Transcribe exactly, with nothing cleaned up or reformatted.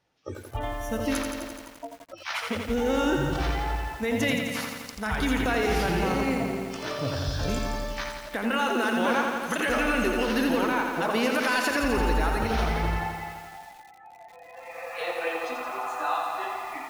സത്യം നെഞ്ചൈ നക്കി വിട്ടായി കണ്ടടാ വീറിന്റെ കാശൊക്കെ കൊടുത്തില്ല അതെങ്കിലും